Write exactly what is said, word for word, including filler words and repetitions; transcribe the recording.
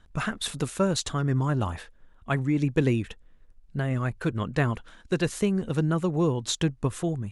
Perhaps for the first time in my life, I really believed, nay, I could not doubt, that a thing of another world stood before me.